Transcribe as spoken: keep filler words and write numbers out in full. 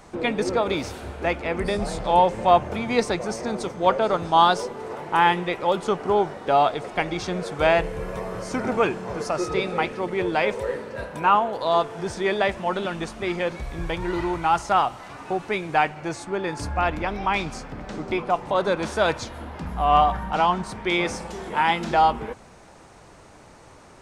Discoveries like evidence of uh, previous existence of water on Mars, and it also probed uh, if conditions were suitable to sustain microbial life. Now uh, this real life model on display here in Bengaluru, NASA hoping that this will inspire young minds to take up further research uh, around space and uh,